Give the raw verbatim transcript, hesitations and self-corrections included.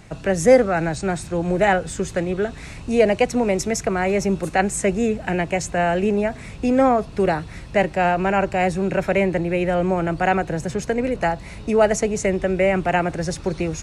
preserven el nostre model sostenible i en aquests moments més que mai és important seguir en aquesta línia i no aturar, perquè Menorca és un referent a nivell del món en paràmetres de sostenibilitat i ho ha de seguir sent també en paràmetres esportius.